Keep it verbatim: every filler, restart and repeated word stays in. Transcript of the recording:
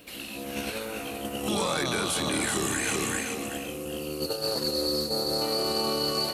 Why doesn't he hurry, hurry?